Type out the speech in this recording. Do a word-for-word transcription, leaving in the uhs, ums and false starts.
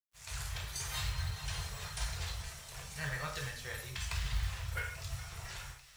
Eh, my ultimate's ready.